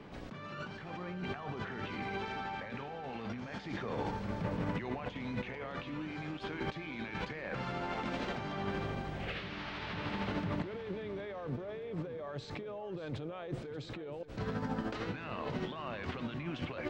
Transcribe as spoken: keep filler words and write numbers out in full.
Covering Albuquerque and all of New Mexico. You're watching K R Q E News thirteen at ten. Good evening. They are brave, they are skilled, and tonight they're skilled. Now, live from the Newsplex